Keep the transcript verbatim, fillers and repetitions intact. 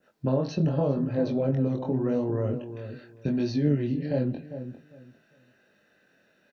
Mountain Home has one local railroad, the Missouri and